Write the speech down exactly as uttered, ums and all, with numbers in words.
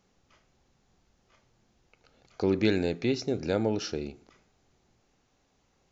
колыбельная песня для малышей